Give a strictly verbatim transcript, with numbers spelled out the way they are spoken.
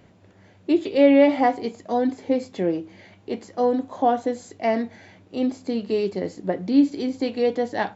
Each area has its own history, its own causes and instigators, but these instigators are